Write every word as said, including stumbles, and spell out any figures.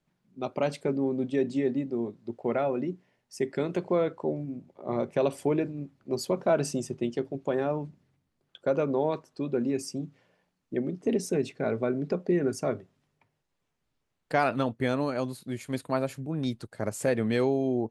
na prática, no, no dia a dia ali do, do coral ali, você canta com, a- com aquela folha na sua cara, assim, você tem que acompanhar o- cada nota, tudo ali, assim. E é muito interessante, cara, vale muito a pena, sabe? Cara, não, piano é um dos dos instrumentos que eu mais acho bonito, cara. Sério, o meu.